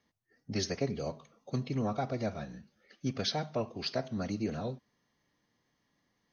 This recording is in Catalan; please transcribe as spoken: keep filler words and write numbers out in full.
Des d'aquest lloc continuà cap a llevant i passà pel costat meridional.